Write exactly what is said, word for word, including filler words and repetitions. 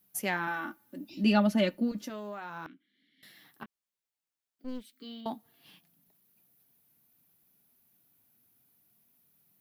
hacia, digamos, Ayacucho, a, a Cusco.